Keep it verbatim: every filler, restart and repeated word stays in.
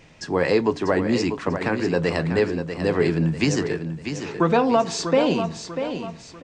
were able to write music from countries that they had never, never even visited. Ravel loved Spain.